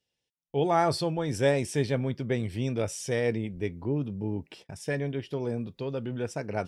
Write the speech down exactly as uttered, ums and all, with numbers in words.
Olá, eu sou Moisés, seja muito bem-vindo à série The Good Book, a série onde eu estou lendo toda a Bíblia Sagrada.